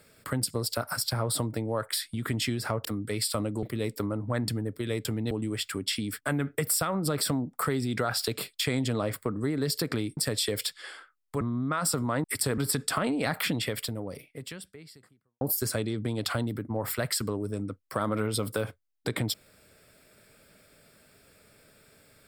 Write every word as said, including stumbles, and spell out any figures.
principles to, as to how something works. You can choose how to based on a goal, manipulate them and when to manipulate the goal you wish to achieve. And it sounds like some crazy drastic change in life, but realistically, mindset shift, but massive mind. It's a it's a tiny action shift in a way. It just basically promotes this idea of being a tiny bit more flexible within the parameters of the the constraints.